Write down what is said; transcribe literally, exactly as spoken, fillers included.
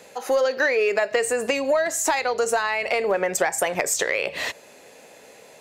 will agree that this is the worst title design in women's wrestling history.